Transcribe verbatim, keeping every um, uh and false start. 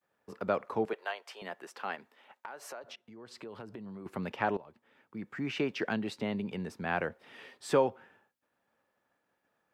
about COVID nineteen at this time. As such, your skill has been removed from the catalog. We appreciate your understanding in this matter. So